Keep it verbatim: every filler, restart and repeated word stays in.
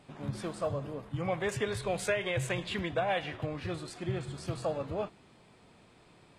com seu Salvador. E uma vez que eles conseguem essa intimidade com Jesus Cristo, seu Salvador,